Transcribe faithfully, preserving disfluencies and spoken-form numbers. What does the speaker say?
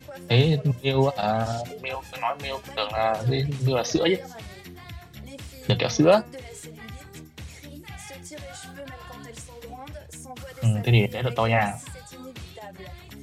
Thế milk à, milk tôi nói milk tưởng là cái milk là sữa chứ, kiểu kẹo sữa. Ừ, thế thì đấy là to nha.